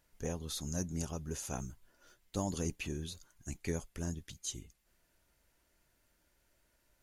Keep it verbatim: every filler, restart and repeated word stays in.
perdre son admirable femme, tendre et pieuse, un cœur plein de pitié.